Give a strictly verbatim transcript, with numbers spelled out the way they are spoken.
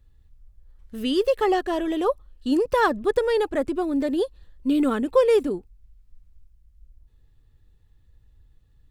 వీధి కళాకారులలో ఇంత అద్భుతమైన ప్రతిభ ఉందని నేను అనుకోలేదు.